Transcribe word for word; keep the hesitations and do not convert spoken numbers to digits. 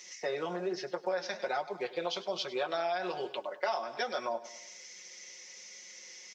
dieciséis, dos mil diecisiete fue desesperada porque es que no se conseguía nada en los automercados, ¿entiendes? No.